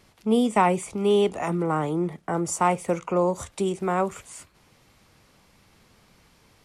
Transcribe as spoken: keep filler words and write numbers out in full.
Ni ddaeth neb ymlaen am saith o'r gloch dydd Mawrth.